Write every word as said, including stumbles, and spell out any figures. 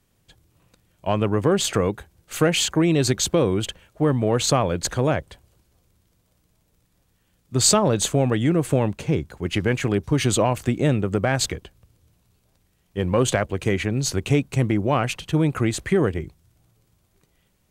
On the reverse stroke, fresh screen is exposed where more solids collect. The solids form a uniform cake which eventually pushes off the end of the basket. In most applications, the cake can be washed to increase purity.